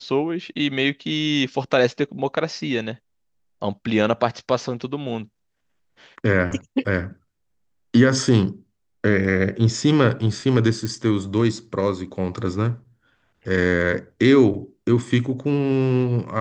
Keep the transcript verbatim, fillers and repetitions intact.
pessoas e meio que fortalece a democracia, né? Ampliando a participação de todo mundo. É, é. E assim, é, em cima, em cima desses teus dois prós e contras, né? É, eu, eu fico com